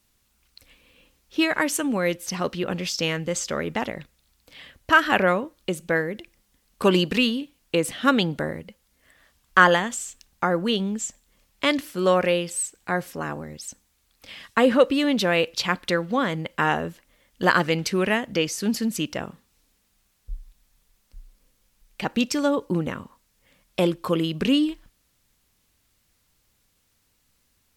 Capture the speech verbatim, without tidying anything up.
Here are some words to help you understand this story better. Pájaro is bird. Colibrí is hummingbird. Alas are wings. And flores are flowers. I hope you enjoy chapter one of La aventura de Zunzuncito. Capítulo uno. El colibrí.